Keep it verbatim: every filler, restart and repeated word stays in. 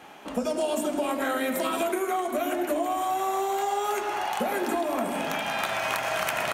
For the Boston Barbarian, Father Nuno Pencourt! Pencourt!